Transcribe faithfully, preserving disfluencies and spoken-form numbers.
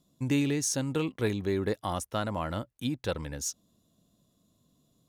ഇന്ത്യയിലെ സെൻട്രൽ റെയിൽവേയുടെ ആസ്ഥാനമാണ് ഈ ടെർമിനസ്.